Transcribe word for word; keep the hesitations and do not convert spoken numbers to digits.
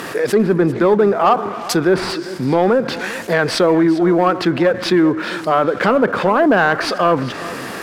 Things have been building up to this moment, and so we, we want to get to uh, the, kind of the climax of